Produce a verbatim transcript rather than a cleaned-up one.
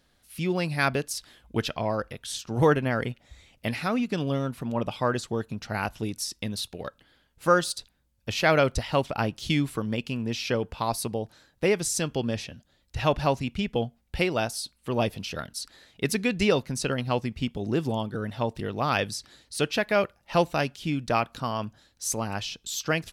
fueling habits, which are extraordinary, and how you can learn from one of the hardest working triathletes in the sport. First, a shout out to Health I Q for making this show possible. They have a simple mission: to help healthy people pay less for life insurance. It's a good deal considering healthy people live longer and healthier lives. So check out health I Q dot com slash strength